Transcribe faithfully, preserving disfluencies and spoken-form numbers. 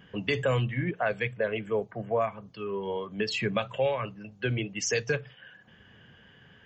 détendu avec l'arrivée au pouvoir de M. Macron en deux mille dix-sept.